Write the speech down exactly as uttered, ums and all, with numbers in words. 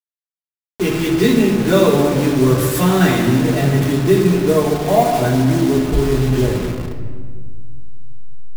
If you didn't go, you were fined, and if you didn't go often, you were put in jail.